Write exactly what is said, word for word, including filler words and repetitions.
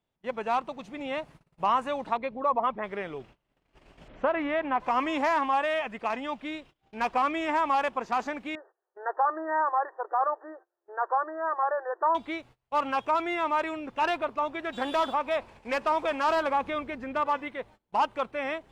ये बाजार तो कुछ भी नहीं है, वहां से उठा के कूड़ा वहां फेंक रहे हैं लोग। सर ये नाकामी है हमारे अधिकारियों की, नाकामी है हमारे प्रशासन की, नाकामी है हमारी सरकारों की, नाकामी है हमारे नेताओं की, और नाकामी है हमारी उन कार्यकर्ताओं की जो झंडा उठा के नेताओं के नारे लगा के उनके जिंदाबादी के बात करते हैं।